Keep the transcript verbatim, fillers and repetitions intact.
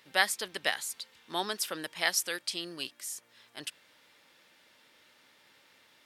Best of the best. Moments from the past thirteen weeks. And